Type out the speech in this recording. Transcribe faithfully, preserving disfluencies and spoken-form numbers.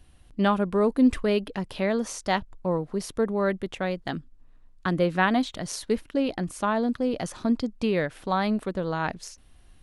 Not a broken twig, a careless step, or a whispered word betrayed them, and they vanished as swiftly and silently as hunted deer flying for their lives.